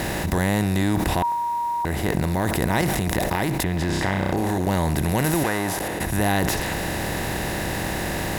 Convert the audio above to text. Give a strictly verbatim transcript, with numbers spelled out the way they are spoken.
brand new podcasts are hitting the market. And I think that iTunes is kind of overwhelmed. And one of the ways that